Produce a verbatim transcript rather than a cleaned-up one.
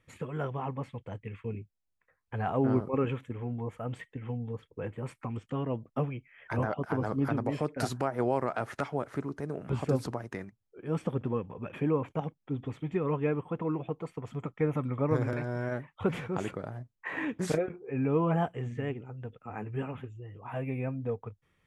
بس اقول لك بقى على البصمه بتاعت تليفوني. انا اول اه. مره شفت تليفون بص امسك تليفون بص بقيت يا اسطى مستغرب قوي. لو انا تحط انا بصمته انا بحط بيفتح. صباعي ورا افتحه واقفله تاني واقوم حاطط بالظبط. صباعي تاني. يا اسطى كنت ب- بقفله وافتحه بصمتي واروح جايب اخواتي اقول له حط يا اسطى بصمتك كده طب نجرب نتاكد. خد بص. عليك ولا حاجه. فاهم اللي هو لا ازاي يا جدعان ده بقى- يعني بيعرف ازاي وحاجه جامده. وكنت